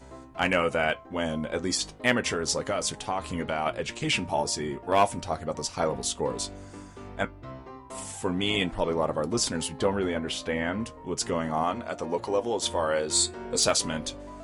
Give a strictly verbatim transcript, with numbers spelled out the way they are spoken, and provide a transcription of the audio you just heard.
I know that when at least amateurs like us are talking about education policy, we're often talking about those high-level scores. And for me and probably a lot of our listeners, we don't really understand what's going on at the local level as far as assessment